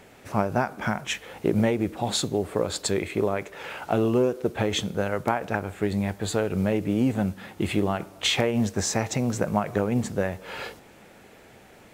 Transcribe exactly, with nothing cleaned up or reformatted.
Via that patch, it may be possible for us to, if you like, alert the patient they're about to have a freezing episode, and maybe even, if you like, change the settings that might go into their